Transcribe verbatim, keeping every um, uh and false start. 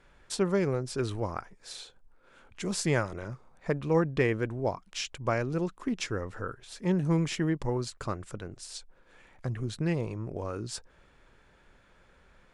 Surveillance is wise. Josiana had Lord David watched by a little creature of hers, in whom she reposed confidence, and whose name was